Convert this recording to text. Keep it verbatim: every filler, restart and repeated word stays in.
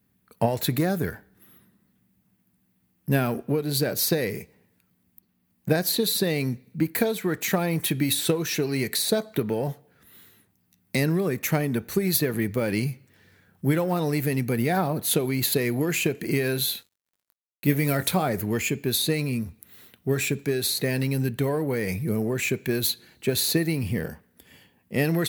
altogether. Now, what does that say? That's just saying because we're trying to be socially acceptable and really trying to please everybody, we don't want to leave anybody out. So we say worship is giving our tithe. Worship is singing. Worship is standing in the doorway. You know, worship is just sitting here. And we're